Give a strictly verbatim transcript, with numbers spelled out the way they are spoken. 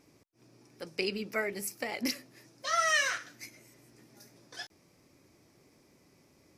The baby bird is fed.